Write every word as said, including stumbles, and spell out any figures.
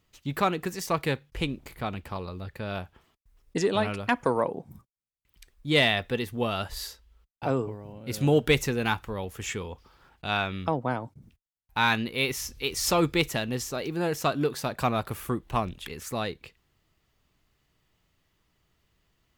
You kind of because it's like a pink kind of color, like a. Is it like, know, like Aperol? Yeah, but it's worse. Oh, Aperol, it's yeah. more bitter than Aperol for sure. Um, oh wow! And it's it's so bitter, and it's like even though it's like looks like kind of like a fruit punch, it's like